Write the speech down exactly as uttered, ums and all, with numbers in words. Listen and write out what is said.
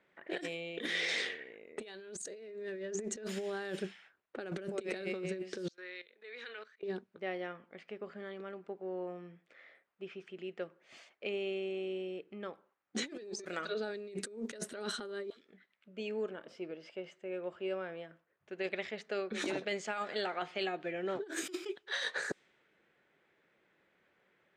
Eh... Tía, no sé, me habías dicho jugar para practicar pues... conceptos de, de biología. Ya, ya, es que coge un animal un poco dificilito. Eh... No. No lo sabes ni tú, que has trabajado ahí. Diurna, sí, pero es que este que he cogido, madre mía. ¿Tú te crees que esto que yo he pensado en la gacela, pero no?